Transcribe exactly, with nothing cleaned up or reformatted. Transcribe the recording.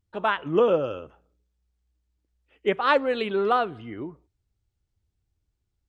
about love. If I really love you,